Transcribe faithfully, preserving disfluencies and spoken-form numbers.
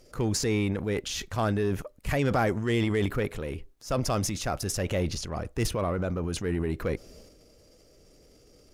cool scene which kind of came about really, really quickly. Sometimes these chapters take ages to write. This one I remember was really, really quick.